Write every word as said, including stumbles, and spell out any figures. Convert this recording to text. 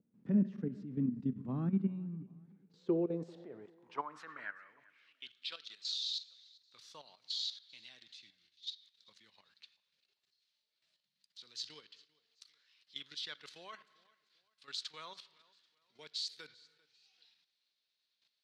penetrates, even dividing soul and spirit, joints and marrow. It judges the thoughts and attitudes of your heart. So let's do it. Hebrews chapter four, verse twelve. What's the